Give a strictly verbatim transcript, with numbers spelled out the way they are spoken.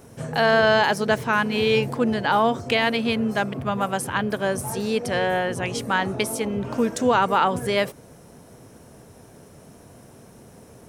Äh, also da fahren die Kunden auch gerne hin, damit man mal was anderes sieht, äh, sage ich mal, ein bisschen Kultur, aber auch sehr